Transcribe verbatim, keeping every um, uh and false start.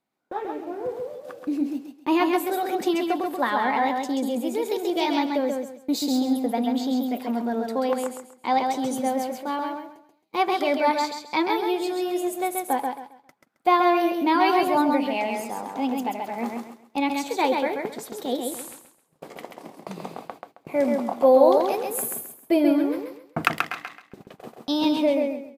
I have this little container filled with flour. I like to use these. These are things you get in like those machines, the vending machines that come with little toys. I like to use those for flour. I have a hairbrush. Emma usually uses this, but Valerie, Mallory has longer hair, so I think it's better for her. An extra diaper, just in case. Her bowl and spoon. And her